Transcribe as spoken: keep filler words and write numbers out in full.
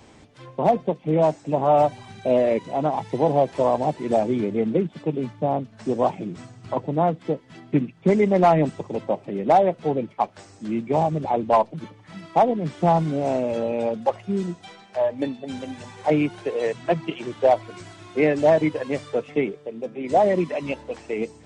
وهذه التضحيات لها آه أنا أعتبرها كرامات إلهية، لأن ليس كل إنسان يضحي. أكو ناس في الكلمة لا ينطق بالتضحية، لا يقول الحق، يجامل على الباطل. هذا الإنسان آه بخيل آه من من من حيث آه مبدئه الداخلي، لا يريد أن يخسر شيء. الذي لا يريد أن يخسر شيء